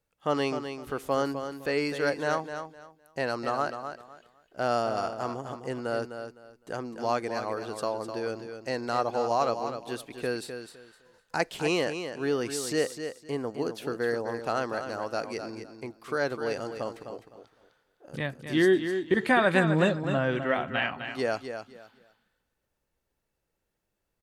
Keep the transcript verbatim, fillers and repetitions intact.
hunting, hunting for fun, fun phase, phase right, now, right now, and I'm and not. I'm, not. Uh, uh, I'm, I'm in the, in the I'm logging hours. That's all I'm doing, doing, and not and a whole lot of them, just because, because I can't, I can't really, really sit, sit in the woods for a very long time right now without getting, getting incredibly uncomfortable. uncomfortable. Yeah, uh, you're you're, you're kind you're of in limp mode right now. now. Yeah, yeah.